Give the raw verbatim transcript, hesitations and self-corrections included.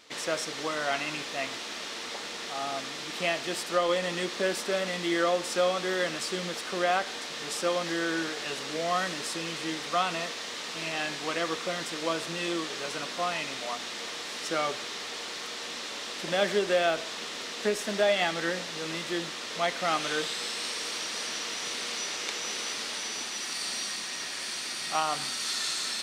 excessive wear on anything. Um, you can't just throw in a new piston into your old cylinder and assume it's correct. The cylinder is worn as soon as you run it, and whatever clearance it was new, it doesn't apply anymore. So to measure the piston diameter, you'll need your micrometer. Um,